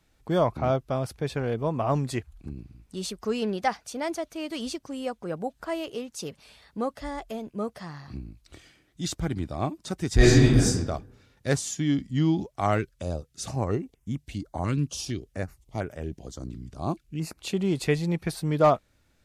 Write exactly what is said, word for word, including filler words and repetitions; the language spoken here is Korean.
고요. 가을방학 스페셜 앨범 마음집. 음. 이십구 위입니다. 지난 차트에도 이십구 위였고요. 모카의 일 집 모카 앤 모카. 음. 이십팔 위입니다. 차트에 재진입했습니다. 에스 유 알 엘 설 이피 Aren't You 에프 팔 엘 버전입니다. 이십칠 위 재진입했습니다.